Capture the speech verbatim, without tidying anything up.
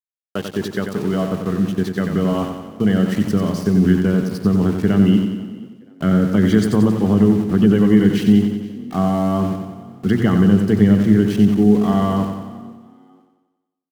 Ta čtyřka, co udělala, ta první čtyřka byla to nejlepší, co asi můžete, co jsme mohli včera mít. E, takže z tohohle pohledu hodně zajímavý ročník a říkám, jeden z těch nejlepších ročníků a